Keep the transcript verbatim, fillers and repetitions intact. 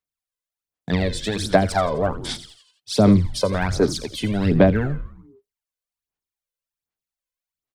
I mean, it's just, that's how it works. Some some assets accumulate better.